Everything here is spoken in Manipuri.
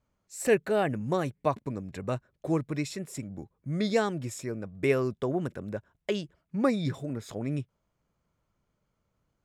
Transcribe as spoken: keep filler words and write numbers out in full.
ꯁꯔꯀꯥꯔꯅ ꯃꯥꯏ ꯄꯥꯛꯄ ꯉꯝꯗ꯭ꯔꯕ ꯀꯣꯔꯄꯣꯔꯦꯁꯟꯁꯤꯡꯕꯨ ꯃꯤꯌꯥꯝꯒꯤ ꯁꯦꯜꯅ ꯕꯦꯜ ꯇꯧꯕ ꯃꯇꯝꯗ ꯑꯩ ꯃꯩ ꯍꯧꯅ ꯁꯥꯎꯅꯤꯡꯉꯤ꯫